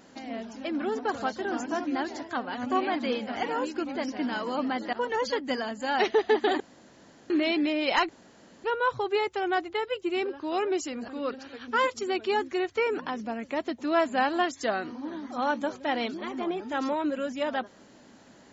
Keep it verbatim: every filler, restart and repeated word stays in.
امروز به خاطر استاد نو چقدر وقت آمدین؟ راست گفتن که نو آمده خونه شد دلازار. نه نه اگه ما خوبیت رو ندیده بگیریم کور میشیم کور. هر چیزی که یاد گرفتیم از برکت تو از ارلش جان. آه دخترم اگه نه تمام روز یاد